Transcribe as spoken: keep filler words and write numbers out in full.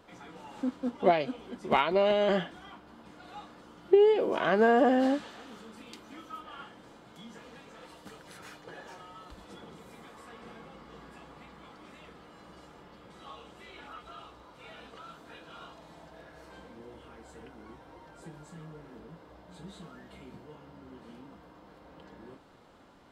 喂，玩啦！玩啦！